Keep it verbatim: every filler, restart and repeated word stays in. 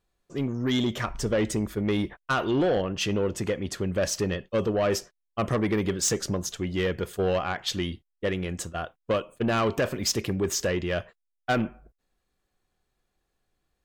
something really captivating for me at launch in order to get me to invest in it. Otherwise, I'm probably going to give it six months to a year before actually getting into that. But for now, definitely sticking with Stadia. Um,